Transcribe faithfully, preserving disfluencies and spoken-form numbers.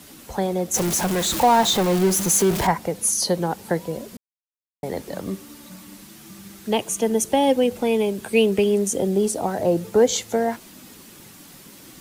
planted some summer squash, and we used the seed packets to not forget planted them. Next in this bed we planted green beans, and these are a bush variety.